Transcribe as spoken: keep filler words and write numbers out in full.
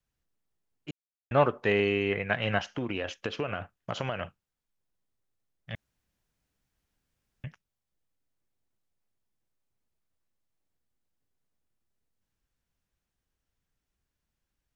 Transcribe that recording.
Norte, en, en Asturias, ¿te suena? Más o menos.